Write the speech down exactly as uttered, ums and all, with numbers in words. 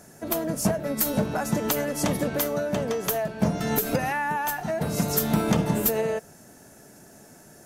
Seven to the plastic and it seems to be willing. Is that the best?